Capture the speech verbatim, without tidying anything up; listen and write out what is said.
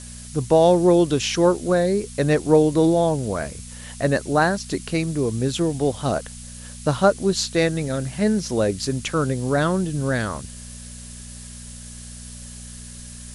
The ball rolled a short way, and it rolled a long way, and at last it came to a miserable hut. The hut was standing on hen's legs and turning round and round.